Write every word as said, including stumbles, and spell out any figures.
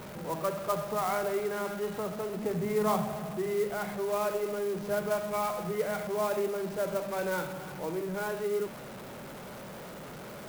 وقد قص علينا قصصا كثيرة في أحوال من سبق في أحوال من سبقنا، ومن هذه